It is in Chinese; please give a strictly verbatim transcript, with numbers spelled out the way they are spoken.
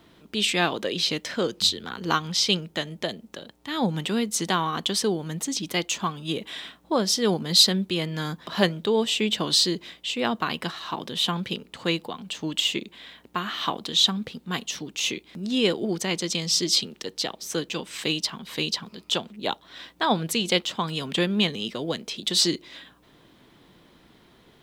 必须要有的一些特质嘛，狼性等等的。当然我们就会知道啊，就是我们自己在创业，或者是我们身边呢，很多需求是需要把一个好的商品推广出去，把好的商品卖出去，业务在这件事情的角色就非常非常的重要。那我们自己在创业，我们就会面临一个问题，就是